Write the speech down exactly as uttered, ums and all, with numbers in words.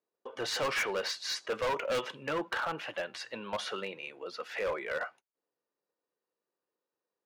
The socialists, the vote of no confidence in Mussolini was a failure.